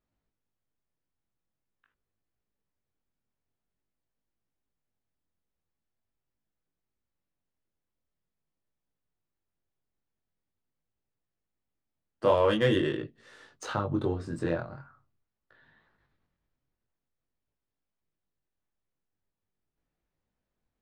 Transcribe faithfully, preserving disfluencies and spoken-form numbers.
对啊，应该也差不多是这样啊。